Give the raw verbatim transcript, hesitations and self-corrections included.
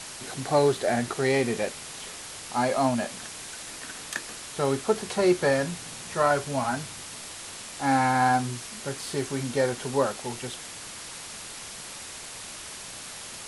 composed and created it. I own it. So we put the tape in, drive one, and let's see if we can get it to work. We'll just